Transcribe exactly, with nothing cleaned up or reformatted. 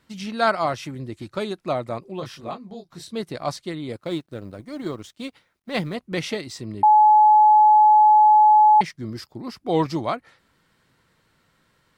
Siciller arşivindeki kayıtlardan ulaşılan bu kısmeti askeriye kayıtlarında görüyoruz ki Mehmet Beşe isimli beş gümüş kuruş borcu var.